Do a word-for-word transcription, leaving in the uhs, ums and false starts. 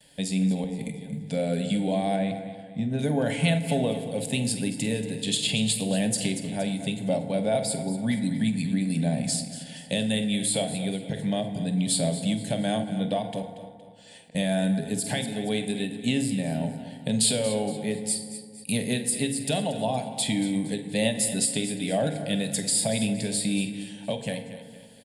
the, the U I. You know, there were a handful of, of things that they did that just changed the landscape of how you think about web apps that were really, really, really nice. And then you saw Angular pick them up, and then you saw Vue come out and adopt them. And it's kind of the way that it is now. And so it's it's it's done a lot to advance the state of the art, and it's exciting to see, okay,